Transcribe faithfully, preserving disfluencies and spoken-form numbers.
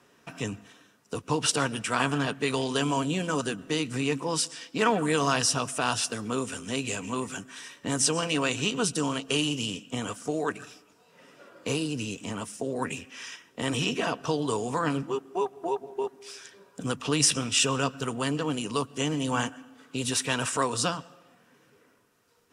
and the Pope started driving that big old limo, and you know that big vehicles, you don't realize how fast they're moving. They get moving. And so anyway, he was doing eighty in a forty. eighty in a forty. And he got pulled over, and whoop, whoop, whoop, whoop. And the policeman showed up to the window, and he looked in, and he went, he just kind of froze up.